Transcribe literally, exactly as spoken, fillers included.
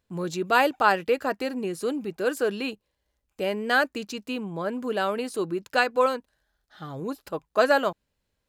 म्हजी बायल पार्टेखातीर न्हेंसून भितर सरली तेन्ना तिची ती मनभुलावणी सोबितकाय पळोवन हांवूंच थक्क जालों.